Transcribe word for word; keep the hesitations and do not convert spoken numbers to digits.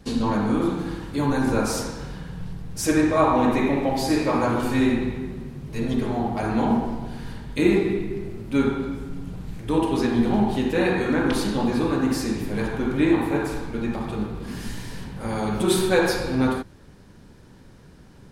dans la Meuse et en Alsace. Ces départs ont été compensés par l'arrivée des migrants allemands et de, d'autres émigrants qui étaient eux-mêmes aussi dans des zones annexées. Il fallait repeupler en fait le département. Euh, de ce fait, on a